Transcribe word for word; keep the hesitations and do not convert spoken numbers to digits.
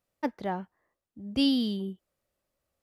Matra. D.